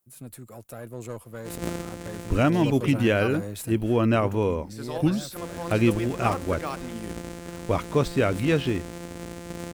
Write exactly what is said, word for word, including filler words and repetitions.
Het is natuurlijk altijd wel zo geweest. Vraiment beaucoup ideal, ebro an arvor, koulz, hag ebro ar gwad. War koste ar giaje.